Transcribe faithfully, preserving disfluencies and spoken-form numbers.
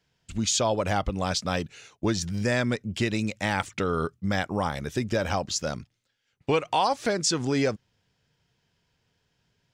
we saw what happened last night was them getting after Matt Ryan. I think that helps them. But offensively,